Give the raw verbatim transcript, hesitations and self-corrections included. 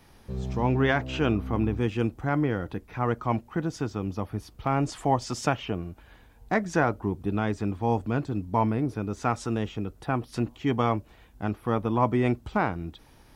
Strong reaction from the Vision Premier to CARICOM criticisms of his plans for secession. Exile Group denies involvement in bombings and assassination attempts in Cuba and further lobbying planned.